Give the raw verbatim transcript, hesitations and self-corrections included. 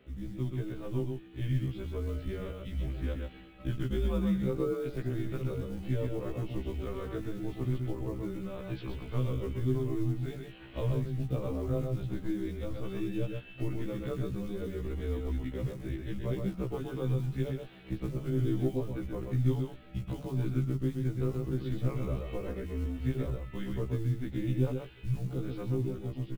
viendo que ha dejado heridos en Valencia y Murcia. El P P de Madrid trata de desacreditar la denuncia por acoso contra el alcalde de Móstoles por parte de una exconcejal al partido W C a una disputa laboral, una especie de venganza de ella porque el alcalde no le había premiado políticamente. El país destapó ayer la denuncia que esta tarde elevó ante el partido y cómo desde el P P intentaron presionarla para que renunciara. Hoy el partido dice que ella nunca les habló de acoso.